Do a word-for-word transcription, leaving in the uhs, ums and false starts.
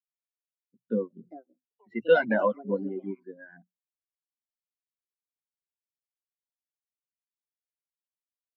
Betul. Betul. Di situ ada outbound-nya juga.